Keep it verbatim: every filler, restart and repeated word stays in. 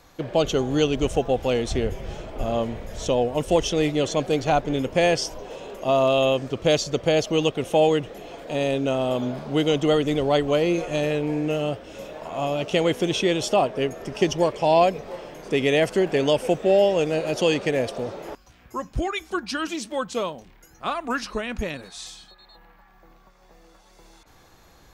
A bunch of really good football players here. Um, so unfortunately, you know, some things happened in the past. Uh, the past is the past. We're looking forward, and um, we're going to do everything the right way. And uh, uh, I can't wait for this year to start. They, the kids work hard. They get after it. They love football, and that's all you can ask for. Reporting for Jersey Sports Zone, I'm Rich Krampanis.